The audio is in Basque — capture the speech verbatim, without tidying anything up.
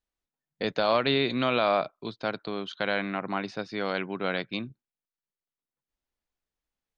Eta hori nola uztartu euskararen normalizazio helburuarekin?